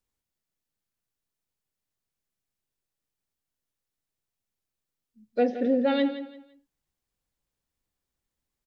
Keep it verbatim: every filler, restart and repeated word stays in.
Pues precisamente,